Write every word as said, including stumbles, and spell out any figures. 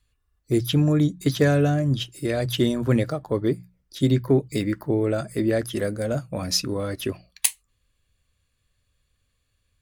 Ekimuli ekya langi eya kyenvu ne kakobe kiriko ebikoola ebya kiragala wansi waakyo.